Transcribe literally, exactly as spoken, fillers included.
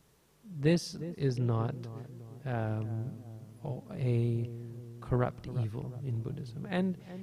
This is not um, a corrupt evil in Buddhism. And